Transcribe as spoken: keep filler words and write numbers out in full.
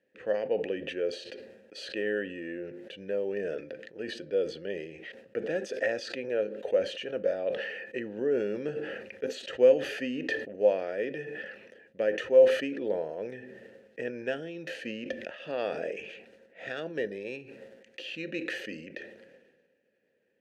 probably just scare you to no end. At least it does me. But that's asking a question about a room that's twelve feet wide by twelve feet long and nine feet high. How many cubic feet